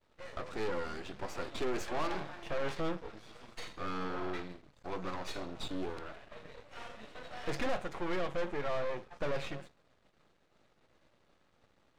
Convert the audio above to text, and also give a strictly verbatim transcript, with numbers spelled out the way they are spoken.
Après, euh, j'ai pensé à K R S One. K R S One. Euh, on va balancer un petit... Euh... Est-ce que là t'as trouvé en fait et là t'as la chute?